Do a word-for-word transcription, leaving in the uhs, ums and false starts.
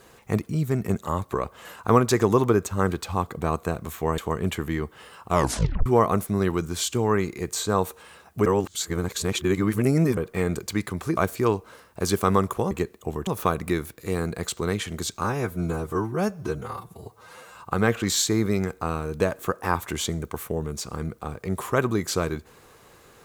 and even in opera. I want to take a little bit of time to talk about that before I to our interview. Uh, who are unfamiliar with the story itself, and to be complete, I feel as if I'm unqualified to get overqualified to give an explanation because I have never read the novel. I'm actually saving uh, that for after seeing the performance. I'm uh, incredibly excited